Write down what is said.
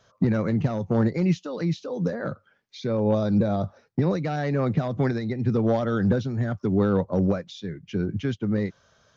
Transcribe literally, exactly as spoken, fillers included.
you know, in California, and he's still he's still there. So, and uh, the only guy I know in California that can get into the water and doesn't have to wear a wetsuit, just amazing.